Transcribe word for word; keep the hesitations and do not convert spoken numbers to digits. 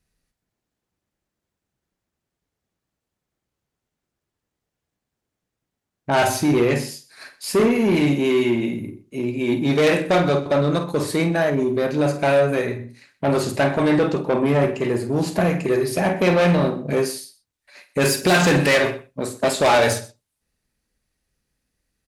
Así es. Sí, y, y- y ver cuando, cuando uno cocina y ver las caras de cuando se están comiendo tu comida y que les gusta y que les dice, ah, qué bueno, es, es placentero, está suave.